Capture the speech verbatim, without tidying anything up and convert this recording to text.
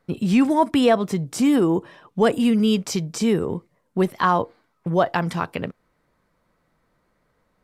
You won't be able to do what you need to do without what I'm talking about.